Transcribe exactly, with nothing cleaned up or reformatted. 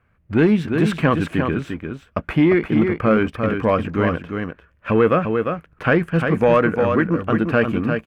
These, These discounted, discounted figures, figures appear, appear in the proposed, in the proposed enterprise, enterprise agreement. agreement. However, However, TAFE has TAFE provided, provided a written, a written undertaking, undertaking